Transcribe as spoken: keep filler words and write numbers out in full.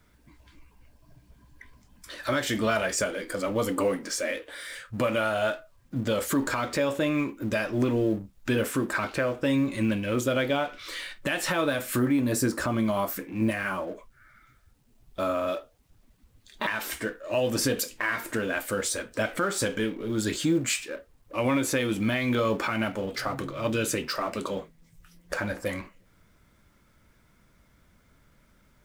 I'm actually glad I said it because I wasn't going to say it. But uh, the fruit cocktail thing, that little bit of fruit cocktail thing in the nose that I got, that's how that fruitiness is coming off now. Uh, after all the sips after that first sip. That first sip, it, it was a huge, I want to say it was mango, pineapple, tropical. I'll just say tropical kind of thing.